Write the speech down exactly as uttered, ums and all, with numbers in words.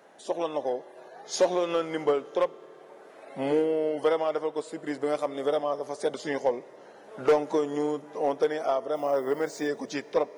soxla na ko soxla na ndimbal trop mu vraiment defal ko surprise bi nga xam ni vraiment dafa sedd suñu xol donc ñu on tenait à vraiment remercier ko ci trop.